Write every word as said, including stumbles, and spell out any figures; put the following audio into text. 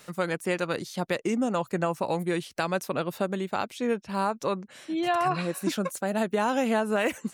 Folgen erzählt, aber ich habe ja immer noch genau vor Augen, wie ihr euch damals von eurer Family verabschiedet habt und ja. Das kann ja jetzt nicht schon zweieinhalb Jahre her sein.